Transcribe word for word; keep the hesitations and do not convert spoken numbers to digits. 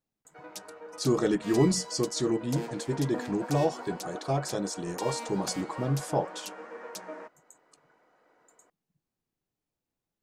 Zur Religionssoziologie entwickelte Knoblauch den Beitrag seines Lehrers Thomas Luckmann fort.